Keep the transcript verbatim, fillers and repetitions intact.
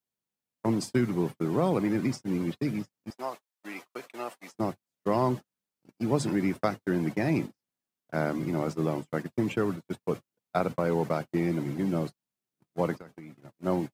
unsuitable for the role. I mean, at least in the English league, he's, he's not really quick enough. He's not strong. He wasn't really a factor in the game, um, you know, as a lone striker. Tim Sherwood just put Adebayor back in. I mean, who knows what exactly, you know, no